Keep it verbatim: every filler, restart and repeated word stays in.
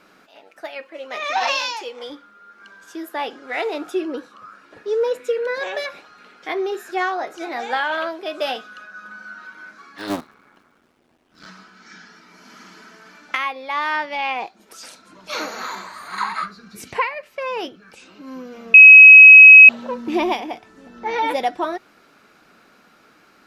And Claire pretty much ran to me. She was like running to me. You missed your mama? I missed y'all. It's been a long, good day. I love it. It's perfect. Is it a pony?